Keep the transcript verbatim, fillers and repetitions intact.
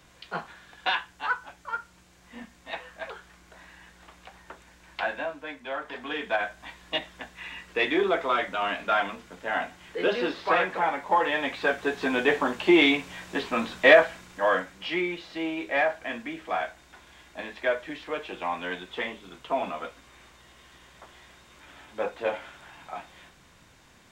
I don't think Dorothy believed that. They do look like diamonds, but they aren't. They this is the same kind of accordion, except it's in a different key. This one's F, or G, C, F, and B flat. And it's got two switches on there that changes the tone of it. But uh,